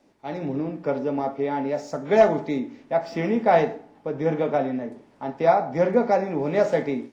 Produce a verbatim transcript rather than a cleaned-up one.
आणि म्हणून कर्जमाफी आणि या सगळ्या गोष्टी या क्षणिक आहेत पण दीर्घकालीन आहेत आणि त्या दीर्घकालीन होण्यासाठी